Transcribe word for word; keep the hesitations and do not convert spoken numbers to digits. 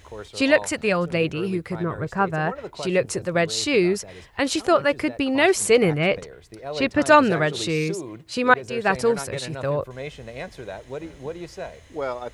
She looked at the old lady who could not recover, she looked at the red shoes, and she thought there could be no sin in it. She had put on the red shoes. She might do that also, she thought. What do you say? Well,